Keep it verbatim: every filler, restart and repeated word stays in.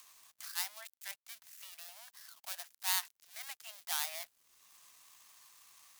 time-restricted feeding or the fast mimicking diet